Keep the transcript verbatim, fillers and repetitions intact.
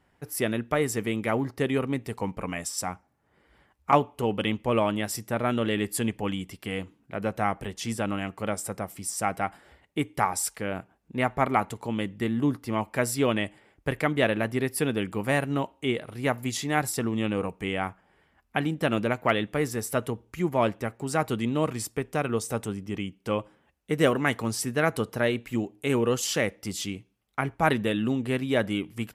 democrazia nel paese venga ulteriormente compromessa. A ottobre in Polonia si terranno le elezioni politiche, la data precisa non è ancora stata fissata e Tusk ne ha parlato come dell'ultima occasione per cambiare la direzione del governo e riavvicinarsi all'Unione Europea, all'interno della quale il paese è stato più volte accusato di non rispettare lo Stato di diritto ed è ormai considerato tra i più euroscettici, al pari dell'Ungheria di Viktor